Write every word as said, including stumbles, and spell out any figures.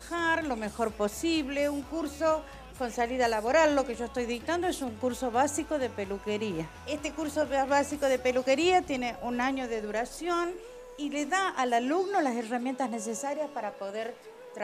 trabajar lo mejor posible. Un curso con salida laboral, lo que yo estoy dictando es un curso básico de peluquería. Este curso básico de peluquería tiene un año de duración y le da al alumno las herramientas necesarias para poder